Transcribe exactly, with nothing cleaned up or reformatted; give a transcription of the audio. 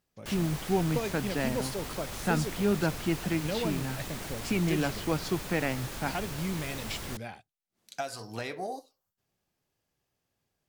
Più un tuo messaggero, San Pio da Pietrelcina, tiene la sua sofferenza. As a label?